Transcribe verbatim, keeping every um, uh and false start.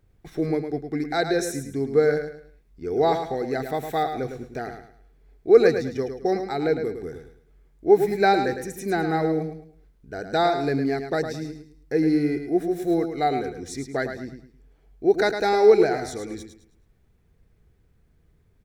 ƒomekpokpli aɖe si do be yewoaxɔ yafafa le ƒuta. Wole dzidzɔ kpɔm ale gbegbe. Wo vi la le titina na wo. Dada le mia kpa dzi eye wo fofo la le ɖusi kpa dzi. Wo katã wole azɔli